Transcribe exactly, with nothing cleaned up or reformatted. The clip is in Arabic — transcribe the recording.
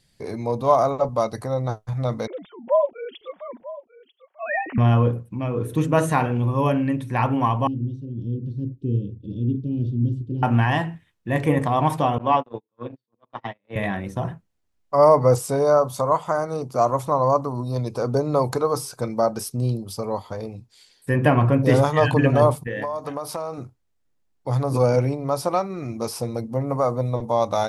الموضوع قلب بعد كده ان احنا بقينا. ما و- ما وقفتوش بس على ان هو ان انتوا تلعبوا مع بعض مثلا، او انت خدت الاي دي بتاعه عشان بس تلعب معاه، لكن اتعرفتوا على بعض وكونتوا صداقه حقيقيه يعني، صح؟ اه بس هي بصراحة يعني اتعرفنا على بعض ويعني اتقابلنا وكده، بس كان بعد سنين بصراحة يعني. بس انت ما يعني كنتش احنا كنا قبل ما نعرف ت... بعض مثلا واحنا صغيرين مثلا، بس لما كبرنا بقى قابلنا بعض